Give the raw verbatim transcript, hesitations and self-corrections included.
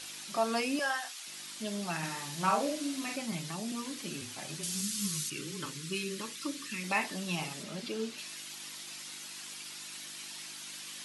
có lý á, nhưng mà nấu mấy cái này nấu nướng thì phải kiểu động viên đốc thúc hai bác ở nhà nữa chứ.